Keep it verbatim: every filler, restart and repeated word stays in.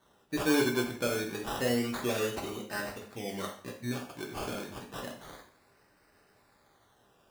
Overexposed with same clarity as the former, not exposed itself.